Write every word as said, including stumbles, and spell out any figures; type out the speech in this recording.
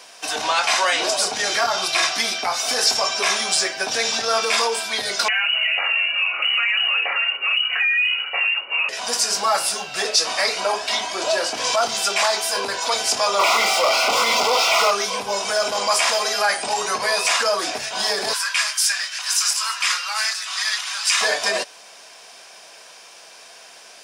In my frames. Mister Bill God was the beat. I fist fuck the music. The thing we love the most, we didn't call. This is my zoo, bitch, and ain't no keeper. Just bodies and mics and the quaint smell of reefer. Reefer, gully, you a rail on my scully like Motor and Scully. Yeah, there's an accent. It's a circular line, and yeah, you expecting it.